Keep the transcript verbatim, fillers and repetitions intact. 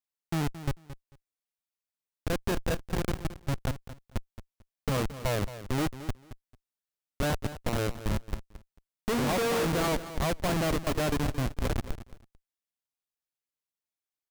I'll find out if I got it.